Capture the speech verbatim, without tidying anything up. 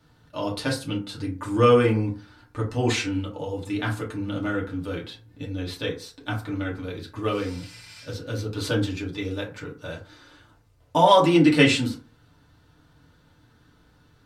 are testament to the growing proportion of the African American vote in those states. African American vote is growing as, as a percentage of the electorate there. Are the indications